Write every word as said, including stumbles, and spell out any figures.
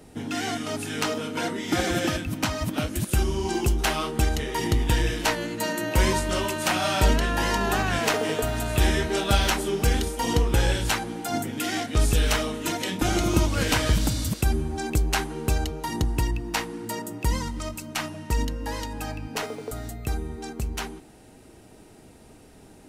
Until the very end, life is too complicated. Waste no time and you will make it. Live your life to its fullest. Believe yourself, you can do it.